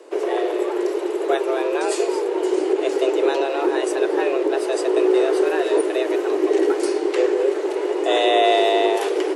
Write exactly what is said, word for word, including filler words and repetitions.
Cuatro naves, este, intimándonos a desalojar en un plazo de setenta y dos horas el predio que estamos ocupando. Eh,